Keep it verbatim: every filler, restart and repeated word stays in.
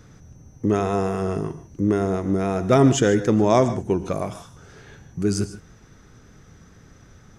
מה, מה, מהאדם שהיית מאוהב בו כל כך, וזה